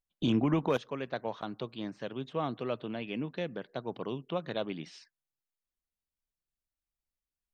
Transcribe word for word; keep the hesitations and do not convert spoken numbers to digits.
Inguruko eskoletako jantokien zerbitzua antolatu nahi genuke bertako produktuak erabiliz.